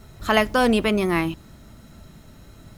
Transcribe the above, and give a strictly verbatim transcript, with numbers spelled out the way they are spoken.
คาแรคเตอร์นี้เป็นยังไง